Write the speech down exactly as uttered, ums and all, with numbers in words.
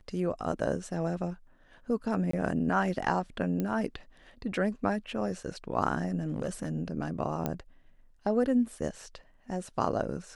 To you others, however, who come here night after night to drink my choicest wine and listen to my bard, I would insist as follows.